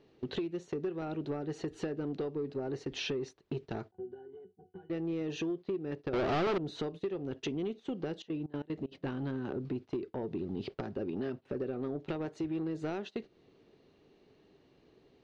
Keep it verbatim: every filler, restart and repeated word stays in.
trideset Drvaru dvadeset sedam, Doboju dvadeset šest i tako dalje. Upaljan je žuti meteo alarm s obzirom na činjenicu da će i narednih dana biti obilnih padavina. Federalna uprava civilne zaštite